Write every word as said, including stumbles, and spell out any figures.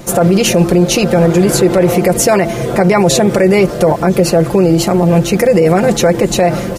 Stabilisce un principio nel giudizio di parificazione che abbiamo sempre detto, anche se alcuni diciamo non ci credevano, e cioè che c'è